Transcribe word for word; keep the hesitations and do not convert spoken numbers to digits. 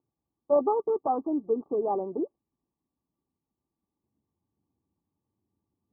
About two thousand bill చేయాలండి.